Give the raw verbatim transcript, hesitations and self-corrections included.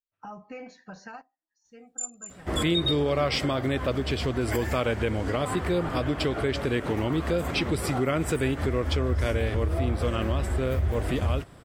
El temps passat sempre învejat. Fiind oraș magnet, aduce și o dezvoltare demografică, aduce o creștere economică și cu siguranță veniturilor celor care vor fi în zona noastră vor fi alte.